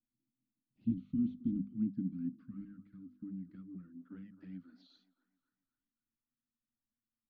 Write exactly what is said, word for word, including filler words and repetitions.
He had first been appointed by prior California Governor Gray Davis.